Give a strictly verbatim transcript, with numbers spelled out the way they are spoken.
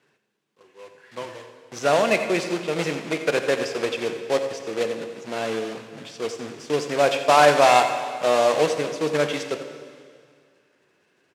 Za one koji slučaju, mislim, Viktore, tebi su već bili podcastu, vjerujem da te znaju, su, su osnivač Five-a, uh, osniv, su osnivač isto